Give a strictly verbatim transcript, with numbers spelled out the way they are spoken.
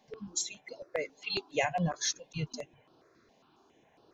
Musik bei Philipp Jarnach studierte.